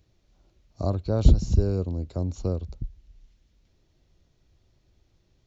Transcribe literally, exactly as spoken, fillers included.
аркаша северный концерт